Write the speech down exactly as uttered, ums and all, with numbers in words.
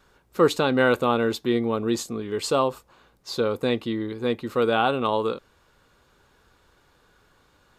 first-time marathoners, being one recently yourself. So thank you, thank you for that and all the